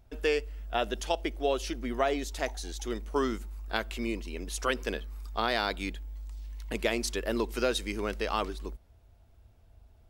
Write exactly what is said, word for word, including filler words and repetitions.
There, uh, the topic was, should we raise taxes to improve our community and strengthen it? I argued against it. And look, for those of you who weren't there, I was look.